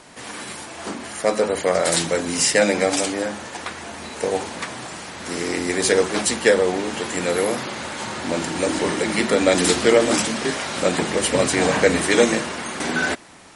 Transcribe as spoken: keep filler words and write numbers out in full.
fantatra fa mba nisy ihany angambany atao dia resaka politika raha ohatra tianareo mandrona baolina kitra na ny toerana na ny déplacement antsika makany ivelany